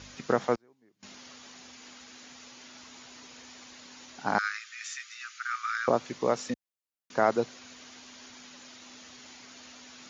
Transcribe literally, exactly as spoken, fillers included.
que para fazer o meu. Aí nesse dia para lá ela ficou assim, cada